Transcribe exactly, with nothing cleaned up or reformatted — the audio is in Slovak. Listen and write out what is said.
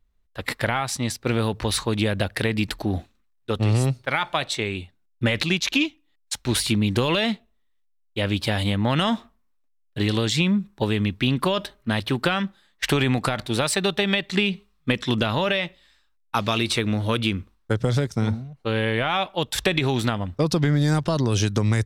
tak krásne z prvého poschodia dá kreditku do tej mm-hmm. strapačej metličky, spustí mi dole, ja vyťahnem ono, priložím, povie mi PIN kód, naťukám, štúrim mu kartu zase do tej metly, metlu dá hore a balíček mu hodím. To je perfektné. To je, ja od vtedy ho uznávam. Toto by mi nenapadlo, že do met